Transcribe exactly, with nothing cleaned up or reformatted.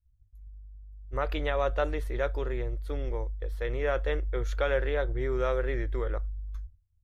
Makina bat aldiz irakurri entzungo zenidaten Euskal Herriak bi udaberri dituela.